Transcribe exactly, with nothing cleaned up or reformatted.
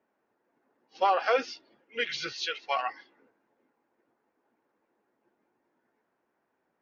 Feṛḥet mi yeẓẓit si lfeṛḥ.